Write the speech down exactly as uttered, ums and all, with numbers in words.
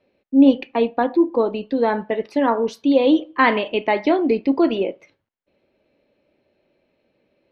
Nik aipatuko ditudan pertsona guztiei Ane eta Jon deituko diet.